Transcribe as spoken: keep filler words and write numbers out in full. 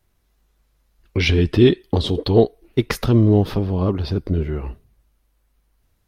J'ai été, en son temps, extrêmement favorable à cette mesure.